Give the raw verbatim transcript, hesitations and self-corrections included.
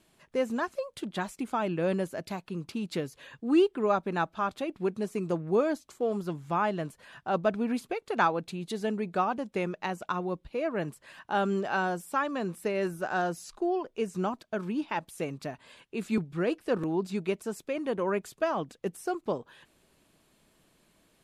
There's nothing to justify learners attacking teachers. We grew up in apartheid, witnessing the worst forms of violence, uh, but we respected our teachers and regarded them as our parents. Um, uh, Simon says, uh, school is not a rehab center. If you break the rules, you get suspended or expelled. It's simple.